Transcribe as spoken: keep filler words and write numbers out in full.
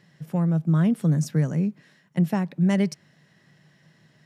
form of mindfulness, really. In fact, meditation